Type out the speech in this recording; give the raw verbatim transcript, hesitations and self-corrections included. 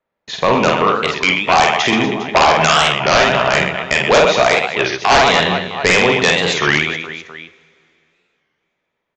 His phone number is eight five two, five nine nine nine and website is I N Family Dentistry